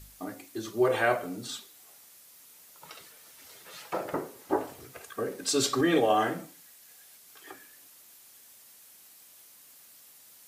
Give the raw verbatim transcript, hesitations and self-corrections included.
is what happens. Right? It's this green line.